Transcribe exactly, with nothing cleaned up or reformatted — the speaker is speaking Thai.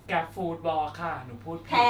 แกร็บฟู้ดบอกค่ะหนูพูดผิด